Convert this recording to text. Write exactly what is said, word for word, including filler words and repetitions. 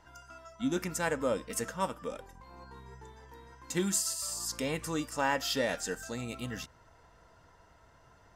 You look inside a book. It's a comic book. Two scantily clad chefs are flinging energy.